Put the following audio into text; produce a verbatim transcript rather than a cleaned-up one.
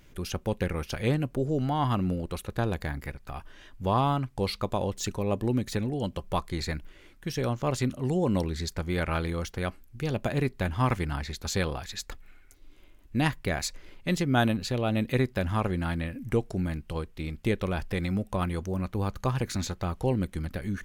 Tuissa poteroissa en puhu maahanmuutosta tälläkään kertaa, vaan koskapa otsikolla Blumiksen luontopakisen, kyse on varsin luonnollisista vierailijoista ja vieläpä erittäin harvinaisista sellaisista. Nähkääs, ensimmäinen sellainen erittäin harvinainen dokumentoitiin tietolähteeni mukaan jo vuonna tuhatkahdeksansataakolmekymmentäyksi.